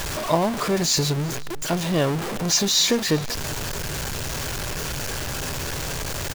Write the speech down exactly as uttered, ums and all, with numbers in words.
All criticism of him was restricted